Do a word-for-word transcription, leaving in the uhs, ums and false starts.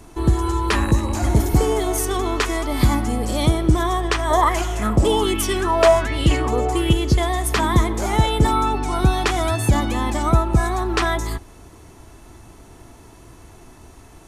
It feels so good to have you in my life. No need to worry, you will be just fine. There ain't no one else I got on my mind.